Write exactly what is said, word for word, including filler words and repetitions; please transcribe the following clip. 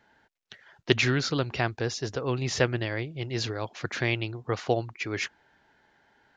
The Jerusalem campus is the only seminary in Israel for training Reform Jewish